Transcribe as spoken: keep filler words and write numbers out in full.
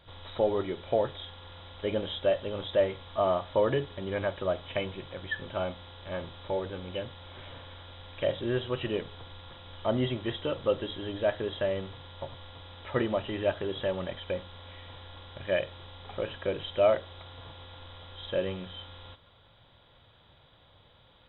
forward your ports, they're gonna stay they're gonna stay uh, forwarded, and you don't have to like change it every single time and forward them again. Okay, so this is what you do. I'm using Vista, but this is exactly the same, pretty much exactly the same on X P. Okay, first go to Start, Settings,